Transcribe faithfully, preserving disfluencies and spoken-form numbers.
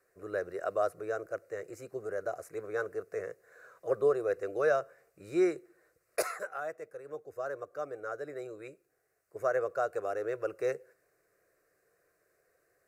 दुल्लाइब्री अब्बास बयान करते हैं, इसी को बिरदा असली बयान करते हैं। और दो रिवायतें, गोया ये आयत करीमा कुफार मक्का में नाज़िल ही नहीं हुई कुफार मक्का के बारे में, बल्कि